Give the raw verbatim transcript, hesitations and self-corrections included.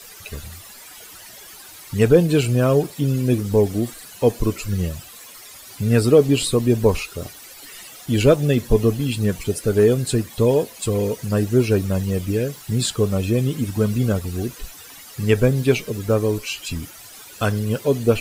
Nie będziesz miał innych bogów oprócz mnie. Nie zrobisz sobie bożka i żadnej podobiznie przedstawiającej to, co najwyżej na niebie, nisko na ziemi i w głębinach wód, nie będziesz oddawał czci, ani nie oddasz